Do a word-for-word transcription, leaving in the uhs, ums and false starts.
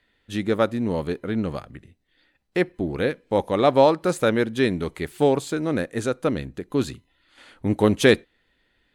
gigawatt di nuove rinnovabili. Eppure, poco alla volta sta emergendo che forse non è esattamente così. Un concetto